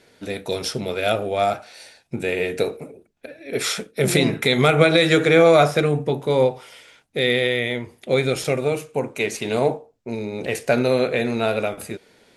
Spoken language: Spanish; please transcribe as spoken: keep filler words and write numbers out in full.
de consumo de agua, de to- En fin, Ya. que más vale yo creo hacer un poco eh, oídos sordos porque si no, mm, estando en una gran ciudad.